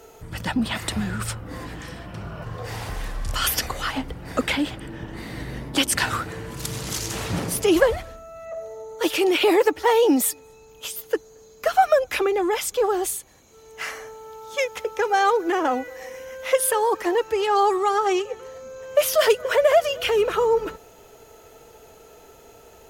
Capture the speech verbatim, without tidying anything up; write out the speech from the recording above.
But then we have to move. Fast and quiet, okay? Let's go. Stephen! I can hear the planes. It's the government coming to rescue us. You can come out now. It's all gonna be all right. It's like when Eddie came home.